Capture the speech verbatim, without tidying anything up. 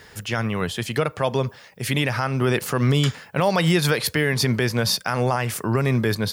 of January. So if you've got a problem, if you need a hand with it from me and all my years of experience in business and life running business,